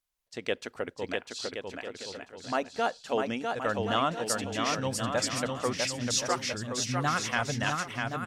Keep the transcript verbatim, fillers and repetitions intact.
to get to critical mass. To get to critical mass. My gut told me that our non-institutional investment approach and structure does not have a natural